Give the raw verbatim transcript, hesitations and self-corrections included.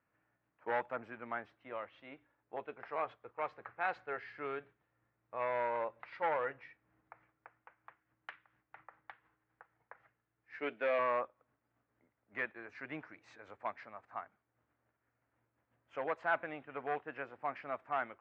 twelve times e to the minus T R C. Voltage across, across the capacitor should uh, charge, should, uh, get, uh, should increase as a function of time. So what's happening to the voltage as a function of time